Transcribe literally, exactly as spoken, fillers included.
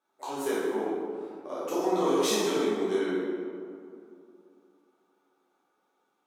컨셉으로 어, 조금 더 혁신적인 모델